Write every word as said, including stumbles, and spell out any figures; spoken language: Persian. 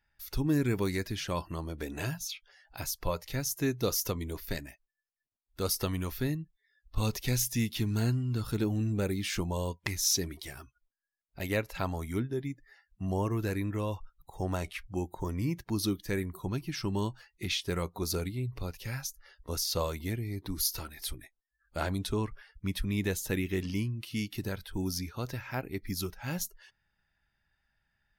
هفتم روایت شاهنامه به نثر از پادکست داستامینوفنه. داستامینوفن پادکستی که من داخل اون برای شما قصه میگم. اگر تمایل دارید ما رو در این راه کمک بکنید، بزرگترین کمک شما اشتراک گذاری این پادکست با سایر دوستانتونه و همینطور میتونید از طریق لینکی که در توضیحات هر اپیزود هست